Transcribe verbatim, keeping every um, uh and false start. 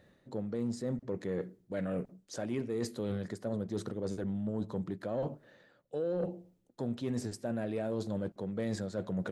convencen, porque, bueno, salir de esto en el que estamos metidos creo que va a ser muy complicado, o con quienes están aliados no me convencen, o sea, como que